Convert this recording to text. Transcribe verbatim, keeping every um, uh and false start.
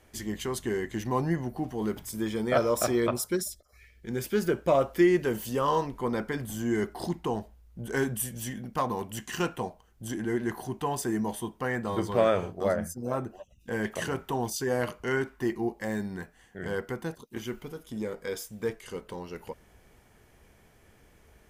C'est quelque chose que, que je m'ennuie beaucoup pour le petit déjeuner. Alors, c'est une espèce, une espèce de pâté de viande qu'on appelle du euh, crouton. Du, euh, du, du- pardon, du creton. Du- le, le crouton, c'est des morceaux de pain De dans un, pain, dans une ouais. salade. Euh, Creton, C R E T O N. Hmm. Euh, peut-être, je, peut-être qu'il y a un S, des cretons, je crois.